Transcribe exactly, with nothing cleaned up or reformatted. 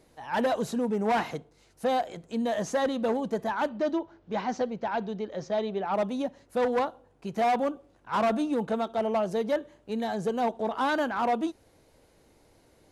على أسلوب واحد، فإن أساليبه تتعدد بحسب تعدد الأساليب العربية، فهو كتاب عربي كما قال الله عز وجل إنا أنزلناه قرآنا عربي